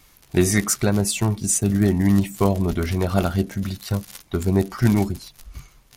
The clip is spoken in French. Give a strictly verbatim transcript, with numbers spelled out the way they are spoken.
Les exclamations qui saluaient l'uniforme de général républicain devenaient plus nourries.